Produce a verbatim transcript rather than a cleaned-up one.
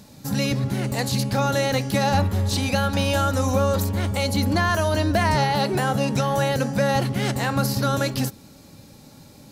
Sleep, and she's calling a cab. She got me on the ropes, and she's not holding back. Now they're going to bed, and my stomach is